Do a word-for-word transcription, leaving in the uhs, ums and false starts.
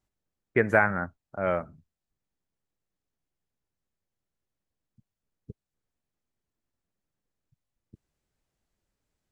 Kiên Giang à? Ờ.